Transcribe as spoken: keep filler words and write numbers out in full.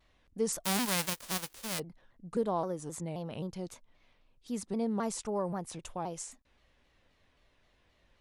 This hombre they call a kid, Goodall is his name, ain't it? He's been in my store once or twice.